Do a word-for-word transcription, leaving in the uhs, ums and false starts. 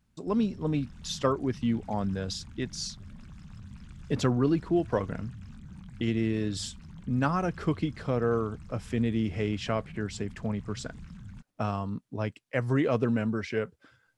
Let me let me start with you on this. It's it's a really cool program. It is not a cookie cutter affinity, hey, shop here, save twenty percent. Um, like every other membership,